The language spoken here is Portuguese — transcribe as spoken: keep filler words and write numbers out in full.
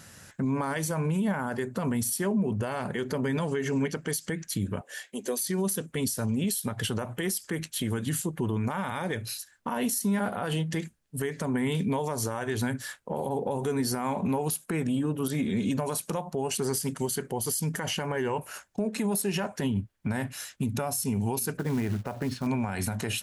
Mas a minha área também, se eu mudar, eu também não vejo muita perspectiva. Então, se você pensa nisso, na questão da perspectiva de futuro na área, aí sim a, a gente tem que ver também novas áreas, né? O- Organizar novos períodos e, e novas propostas, assim, que você possa se encaixar melhor com o que você já tem, né? Então, assim, você primeiro está pensando mais na questão